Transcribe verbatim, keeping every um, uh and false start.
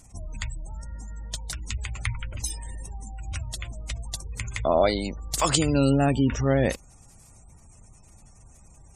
Oh, you fucking laggy prick.